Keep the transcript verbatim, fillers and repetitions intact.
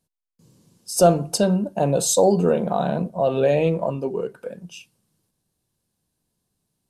Some tin and a soldering iron are laying on the workbench.